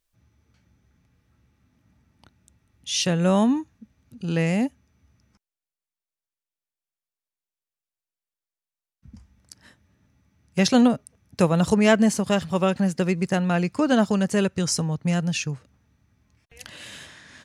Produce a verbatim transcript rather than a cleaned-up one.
שלום ל... יש לנו... טוב, אנחנו מיד נשוחח עם חבר הכנסת דוד ביטן מהליכוד, אנחנו נצא לפרסומות, מיד נשוב.